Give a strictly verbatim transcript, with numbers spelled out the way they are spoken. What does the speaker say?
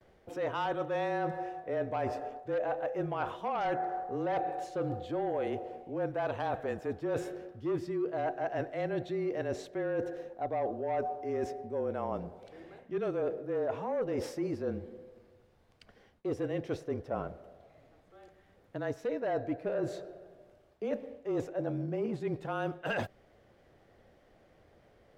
say hi to them, and by, the, uh, in my heart leapt some joy when that happens. It just gives you a, a, an energy and a spirit about what is going on. You know, the, the holiday season is an interesting time. And I say that because it is an amazing time